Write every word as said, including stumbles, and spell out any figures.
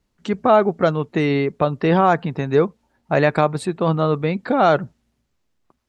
que pagam para não ter, para não ter hack, entendeu? Aí ele acaba se tornando bem caro.